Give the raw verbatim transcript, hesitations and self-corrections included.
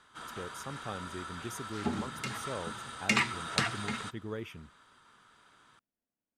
Experts sometimes even disagreed amongst themselves as to an optimal configuration.